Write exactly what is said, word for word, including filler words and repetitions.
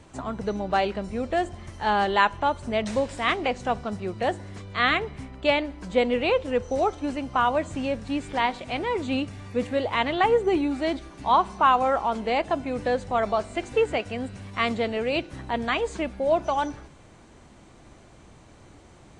onto the mobile computers, uh, laptops, netbooks and desktop computers, and can generate reports using Power C F G slash Energy, which will analyze the usage of power on their computers for about sixty seconds and generate a nice report on